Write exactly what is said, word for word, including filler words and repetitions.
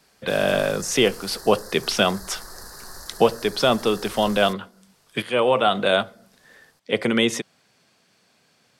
cirkus åttio procent. åttio procent utifrån den rådande ekonomisituationen.